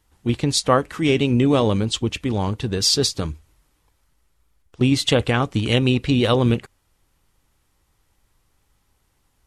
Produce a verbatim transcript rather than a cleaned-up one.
we can start creating new elements which belong to this system. Please check out the M E P element